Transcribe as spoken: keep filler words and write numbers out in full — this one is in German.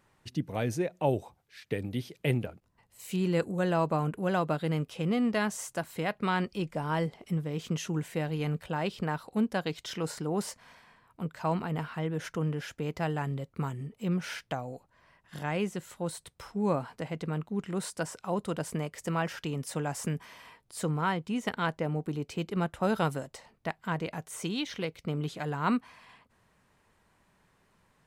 die Preise auch ständig ändern. Viele Urlauber und Urlauberinnen kennen das. Da fährt man, egal in welchen Schulferien, gleich nach Unterrichtsschluss los und kaum eine halbe Stunde später landet man im Stau. Reisefrust pur, da hätte man gut Lust, das Auto das nächste Mal stehen zu lassen. Zumal diese Art der Mobilität immer teurer wird. Der A D A C schlägt nämlich Alarm.